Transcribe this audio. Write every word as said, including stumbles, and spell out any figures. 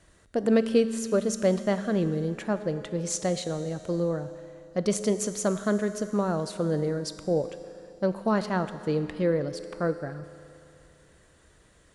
But the McKeiths were to spend their honeymoon in travelling to his station on the Upper Leura, a distance of some hundreds of miles from the nearest port, and quite out of the imperialist programme.